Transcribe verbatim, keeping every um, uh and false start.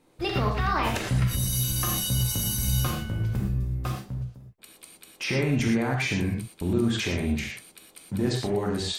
Nickel power. Change reaction, lose change. This board is